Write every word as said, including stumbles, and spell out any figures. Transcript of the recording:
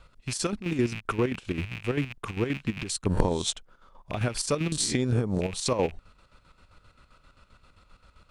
He certainly is greatly, very greatly discomposed. I have seldom seen him more so.